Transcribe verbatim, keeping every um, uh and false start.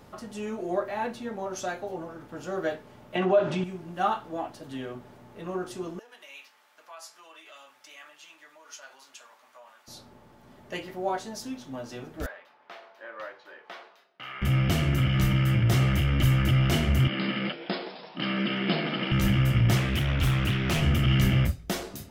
to do or add to your motorcycle in order to preserve it, and what do you not want to do in order to eliminate the possibility of damaging your motorcycle's internal components. Thank you for watching this week's Wednesday with Greg. And ride safe.